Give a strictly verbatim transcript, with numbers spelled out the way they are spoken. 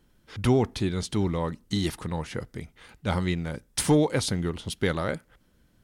dåtidens storlag I F K Norrköping, där han vinner två S M-guld som spelare,